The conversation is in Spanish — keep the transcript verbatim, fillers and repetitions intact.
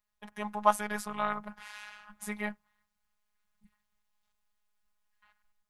el tiempo para hacer eso, la verdad. Así que...